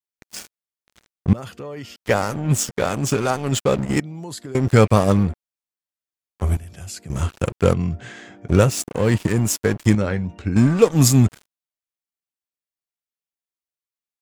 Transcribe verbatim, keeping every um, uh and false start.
Macht euch ganz, ganz lang und spannt jeden Muskel im Körper an. Und wenn ihr das gemacht habt, dann lasst euch ins Bett hinein plumpsen